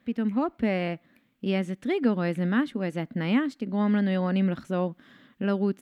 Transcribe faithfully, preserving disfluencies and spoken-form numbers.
פתאום הופ, יהיה איזה טריגר או איזה משהו, איזה התניה שתגרום לנו אירונים לחזור לרוץ